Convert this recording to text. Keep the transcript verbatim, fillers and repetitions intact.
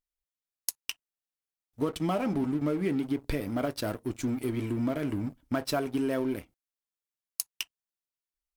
Got marambulu ma wiye nigi pe marachar ochung' ewi lum maralum machal gi lewle.